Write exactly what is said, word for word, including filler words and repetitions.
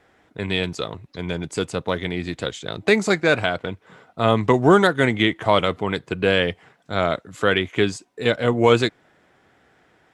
in the end zone, and then it sets up like an easy touchdown. Things like that happen. Um, but we're not going to get caught up on it today, uh, Freddie, because it, it was